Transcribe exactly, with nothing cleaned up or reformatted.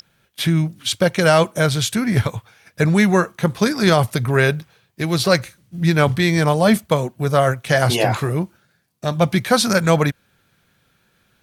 to spec it out as a studio. And we were completely off the grid. It was like, you know, being in a lifeboat with our cast yeah. and crew. Um, but because of that, nobody